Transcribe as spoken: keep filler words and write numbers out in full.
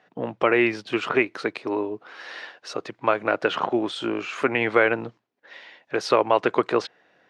um paraíso dos ricos, aquilo só tipo magnatas russos, foi no inverno, era só malta com aqueles